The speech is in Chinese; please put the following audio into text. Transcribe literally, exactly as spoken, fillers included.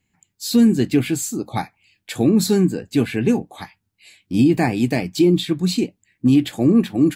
孙子就是四块，重孙子就是六块，一代一代坚持不懈，你重重